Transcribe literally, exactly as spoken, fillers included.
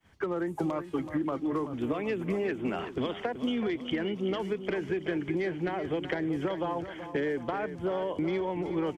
Na rynku ma swój klimat uroku. On jest z Gniezna. W ostatni weekend nowy prezydent Gniezna zorganizował e, bardzo miłą uroczystość.